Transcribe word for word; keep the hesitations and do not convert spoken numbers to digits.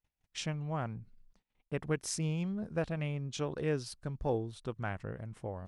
one. It would seem that an angel is composed of matter and form.